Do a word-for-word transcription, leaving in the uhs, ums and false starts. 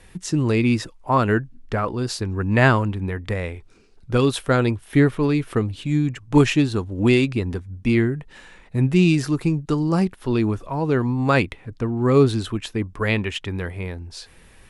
Knights and ladies honored, doubtless, and renowned in their day, those frowning fearfully from huge bushes of wig and of beard, and these looking delightfully with all their might at the roses which they brandished in their hands.